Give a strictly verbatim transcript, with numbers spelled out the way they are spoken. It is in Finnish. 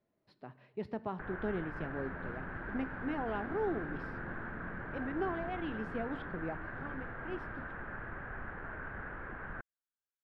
jos tapahtuu todellisia voittoja. Me, me ollaan ruumis. Emme me ole erillisiä uskovia, vaan me kristut